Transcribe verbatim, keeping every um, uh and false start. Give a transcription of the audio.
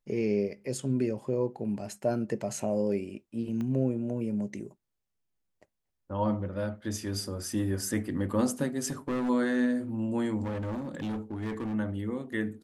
Eh, es un videojuego con bastante pasado y, y muy, muy emotivo. No, en verdad es precioso. Sí, yo sé que me consta que ese juego es muy bueno. Lo jugué con un amigo que